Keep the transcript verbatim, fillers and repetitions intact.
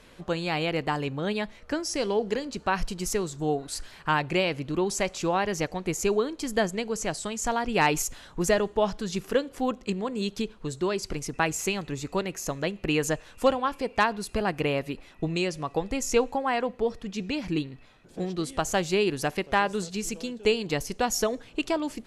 A companhia aérea da Alemanha cancelou grande parte de seus voos. A greve durou sete horas e aconteceu antes das negociações salariais. Os aeroportos de Frankfurt e Munique, os dois principais centros de conexão da empresa, foram afetados pela greve. O mesmo aconteceu com o aeroporto de Berlim. Um dos passageiros afetados disse que entende a situação e que a Lufthansa